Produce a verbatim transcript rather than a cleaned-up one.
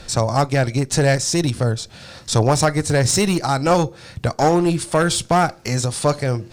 So I got to get to that city first. So once I get to that city, I know the only first spot is a fucking